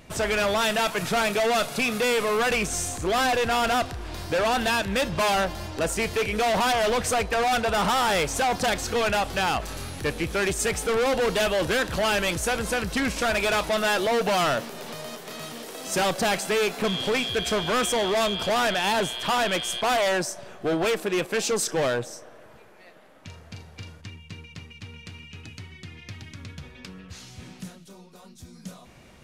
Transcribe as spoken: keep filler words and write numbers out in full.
They're going to line up and try and go up. Team Dave already sliding on up. They're on that mid bar. Let's see if they can go higher. Looks like they're onto the high. Celtec's going up now. fifty thirty-six, the Robo Devils, they're climbing. seven seven two's trying to get up on that low bar. Celtex, they complete the traversal rung climb as time expires. We'll wait for the official scores.